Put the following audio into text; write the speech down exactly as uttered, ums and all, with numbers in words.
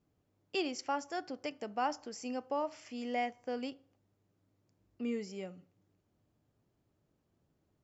it is faster to take the bus to Singapore Philatelic Museum